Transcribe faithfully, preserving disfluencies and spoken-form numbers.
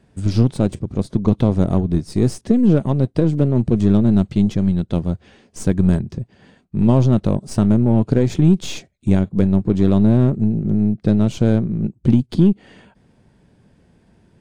wrzucać po prostu gotowe audycje, z tym, że one też będą podzielone na pięciominutowe segmenty. Można to samemu określić, jak będą podzielone te nasze pliki,